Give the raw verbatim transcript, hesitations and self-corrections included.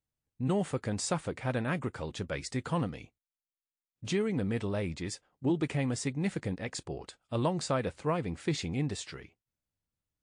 Norfolk and Suffolk had an agriculture-based economy. During the Middle Ages, wool became a significant export, alongside a thriving fishing industry.